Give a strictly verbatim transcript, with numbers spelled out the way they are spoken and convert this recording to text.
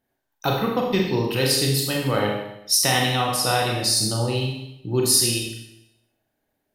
A group of people dressed in swimwear standing outside in a snowy, woodsy